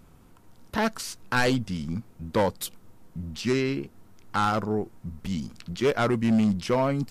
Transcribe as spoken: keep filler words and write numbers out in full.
tax I D dot J R B. J R B means Joint